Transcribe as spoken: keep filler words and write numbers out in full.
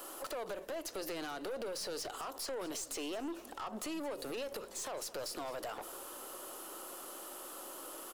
Oktobra pēcpusdienā dodos uz Atsones ciemu, apdzīvotu vietu Salaspils novadā.